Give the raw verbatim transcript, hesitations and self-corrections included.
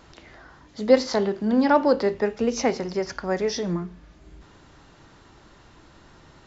сбер салют ну не работает переключатель детского режима